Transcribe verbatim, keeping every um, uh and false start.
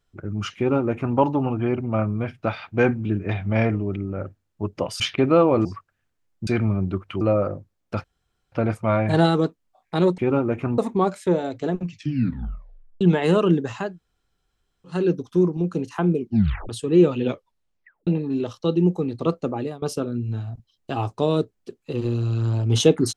المشكلة، لكن برضو من غير ما نفتح باب للإهمال وال... والتقصير كده، ولا تصير من الدكتور؟ لا، تختلف معايا. انا بت... انا كده لكن. بتفق معاك في كلام كتير. المعيار اللي بحد هل الدكتور ممكن يتحمل مسؤولية ولا لا. إن الاخطاء دي ممكن يترتب عليها مثلا اعاقات، آه، مشاكل